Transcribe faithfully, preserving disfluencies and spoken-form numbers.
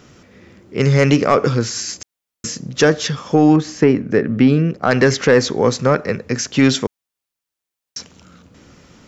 In handing out her sentence, Judge Ho said that being under stress was not an excuse for violence.